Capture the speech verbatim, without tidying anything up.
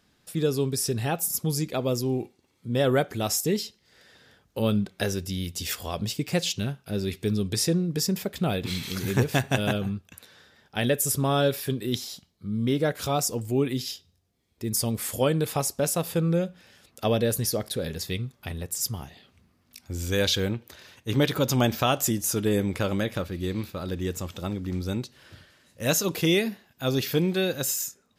wieder so ein bisschen Herzensmusik, aber so mehr Rap-lastig. Und also die, die Frau hat mich gecatcht, ne? Also ich bin so ein bisschen, ein bisschen verknallt in, in Elif. ähm, ein letztes Mal finde ich mega krass, obwohl ich den Song Freunde fast besser finde, aber der ist nicht so aktuell, deswegen ein letztes Mal. Sehr schön. Ich möchte kurz noch mein Fazit zu dem Karamellkaffee geben, für alle, die jetzt noch dran geblieben sind. Er ist okay, also ich finde, es